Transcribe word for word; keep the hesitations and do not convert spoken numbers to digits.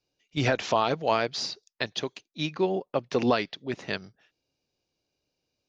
He had five wives, and took Eagle of Delight with him.